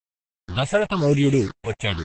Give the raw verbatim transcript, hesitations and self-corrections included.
దశరథ మౌర్యుడు వచ్చాడు.